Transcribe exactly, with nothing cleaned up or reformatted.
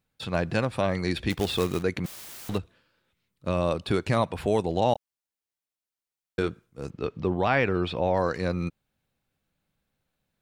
and identifying these people so that they can hold uh, to account before the law. The, the, the rioters are in